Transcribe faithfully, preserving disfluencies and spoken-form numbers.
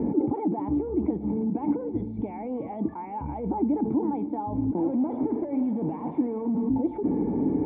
put a bathroom because backrooms is scary, and I, I, if I'm gonna poop myself, I would much prefer to use a bathroom. Which would